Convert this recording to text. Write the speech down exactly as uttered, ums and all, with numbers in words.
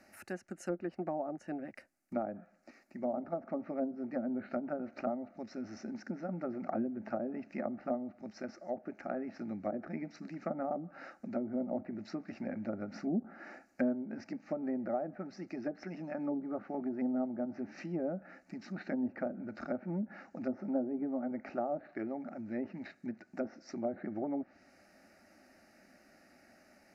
des bezirklichen Bauamts hinweg? Nein. Die Bauantragskonferenzen sind ja ein Bestandteil des Planungsprozesses insgesamt. Da sind alle beteiligt, die am Planungsprozess auch beteiligt sind und Beiträge zu liefern haben. Und da gehören auch die bezirklichen Ämter dazu. Ähm, es gibt von den dreiundfünfzig gesetzlichen Änderungen, die wir vorgesehen haben, ganze vier, die Zuständigkeiten betreffen. Und das ist in der Regel nur eine Klarstellung, an welchen, mit, dass zum Beispiel Wohnungen